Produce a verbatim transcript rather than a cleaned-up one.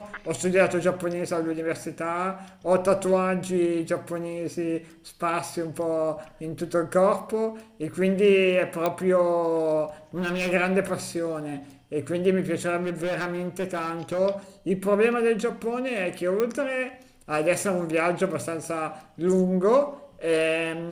ho studiato giapponese all'università, ho tatuaggi giapponesi sparsi un po' in tutto il corpo e quindi è proprio una mia grande passione e quindi mi piacerebbe veramente tanto. Il problema del Giappone è che oltre ad essere un viaggio abbastanza lungo, ehm,